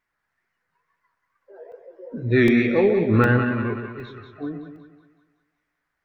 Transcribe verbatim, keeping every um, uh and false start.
The old man looked disappointed.